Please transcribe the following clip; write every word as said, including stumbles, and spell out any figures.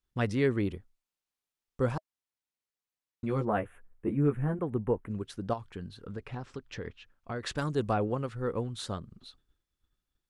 My dear reader, perhaps in your life that you have handled a book in which the doctrines of the Catholic Church are expounded by one of her own sons.